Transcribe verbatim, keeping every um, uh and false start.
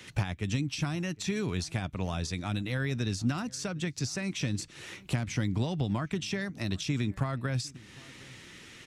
packaging, China, too, is capitalizing on an area that is not subject to sanctions, capturing global market share and achieving progress